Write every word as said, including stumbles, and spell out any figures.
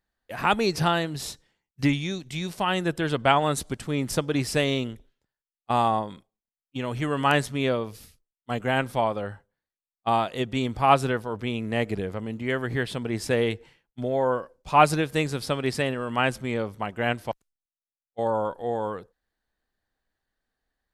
how many times do you do you find that there's a balance between somebody saying, um, you know, he reminds me of my grandfather, uh, it being positive or being negative? I mean, do you ever hear somebody say more positive things of somebody saying it reminds me of my grandfather, or or